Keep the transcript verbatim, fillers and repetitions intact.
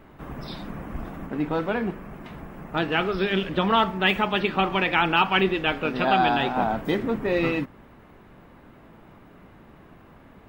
પછી ખબર પડે ને. હા, જાગૃત જમણો હાથ નાખ્યા પછી ખબર પડે કે આ ના પાડી હતી ડાક્ટર, છતાં મેં નાખ્યા. તે જ